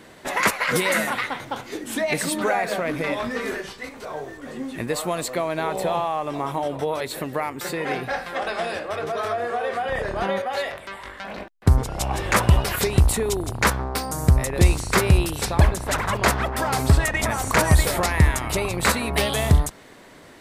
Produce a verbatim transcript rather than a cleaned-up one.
Yeah, this is Brass right here. And this one is going out to all of my homeboys from Brompton City. Feed two, Big D, and of course Frown. K M C, baby.